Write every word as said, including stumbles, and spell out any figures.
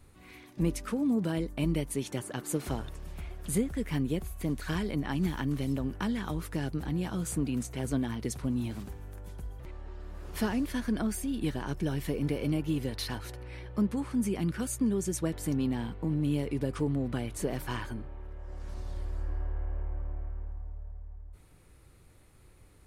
Mit Q-Mobile ändert sich das ab sofort. Silke kann jetzt zentral in einer Anwendung alle Aufgaben an ihr Außendienstpersonal disponieren. Vereinfachen auch Sie Ihre Abläufe in der Energiewirtschaft und buchen Sie ein kostenloses Webseminar, um mehr über Q-Mobile zu erfahren.